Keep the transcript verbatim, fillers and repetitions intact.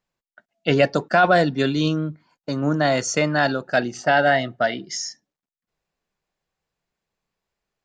Ella tocaba el violín en una escena localizada en París.